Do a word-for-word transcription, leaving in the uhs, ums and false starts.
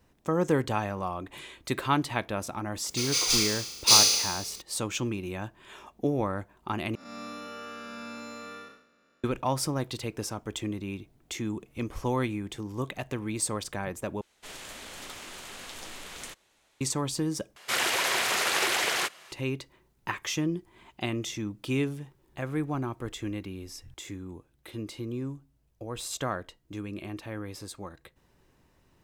further dialogue to contact us on our Steer Queer podcast social media or on any. We would also like to take this opportunity to implore you to look at the resource guides that will resources take action and to give everyone opportunities to continue or start doing anti-racist work.